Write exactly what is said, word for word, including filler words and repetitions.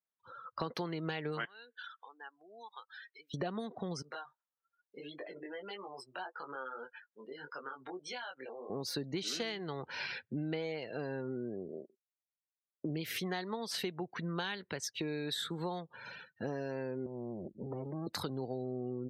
Quand on est malheureux, ouais. en amour, évidemment qu'on se bat. Évidemment, même on se bat comme un, on dit, comme un beau diable, on, on se déchaîne, on, mais euh, mais finalement on se fait beaucoup de mal parce que souvent euh, l'autre nous